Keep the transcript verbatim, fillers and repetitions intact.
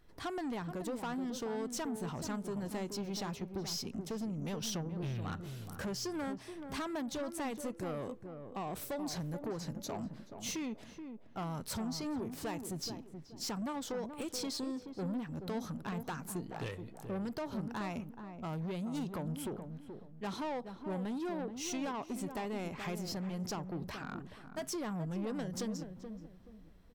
他们两个就发现说，这样子好像真的再继续下去不行，就是你没有收入嘛。可是呢，他们就在这个呃封城的过程中，去呃重新 reflect 自己，想到说，哎，其实我们两个都很爱大自然，我们都很爱呃园艺工作，然后我们又需要一直待在孩子身边照顾他。那既然我们原本的正职